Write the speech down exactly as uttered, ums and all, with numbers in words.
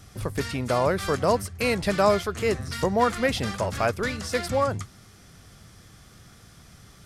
for fifteen dollars for adults and ten dollars for kids. For more information, call five three six one.